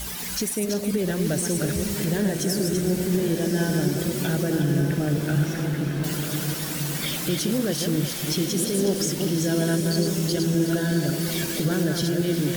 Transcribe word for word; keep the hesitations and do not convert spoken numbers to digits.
kisinga kubeera mu basoga era nga kisuubirwa okubeera n'abantu abali mu mitwalo asatu. Ekibuga kino kye kisinga okusikiriza abalambuzi okujja mu Uganda kubanga kirina ebintu